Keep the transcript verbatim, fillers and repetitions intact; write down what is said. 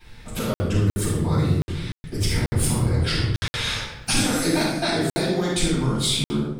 I feel like doing it for the money. It's kind of fun, actually. if, if they went to the emergency room